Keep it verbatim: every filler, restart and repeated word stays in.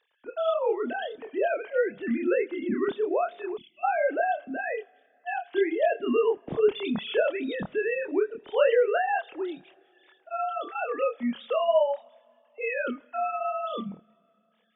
Hello, night. The Avatar at Jimmy Lake at University of Washington was fired last night after he had the little pushing, shoving incident with the player last week. Um, I don't know if you saw him. Um,